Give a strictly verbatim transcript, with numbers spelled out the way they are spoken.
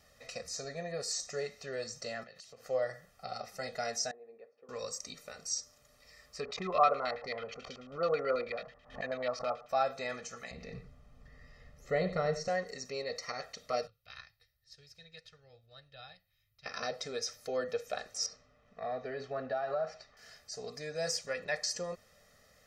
hit. So they're going to go straight through his damage before uh, Frank Einstein even gets to roll his defense. So two automatic damage, which is really, really good. And then we also have five damage remaining. Frank Einstein is being attacked by the back. So he's going to get to roll one die to add to his four defense. Uh, there is one die left. So we'll do this right next to him.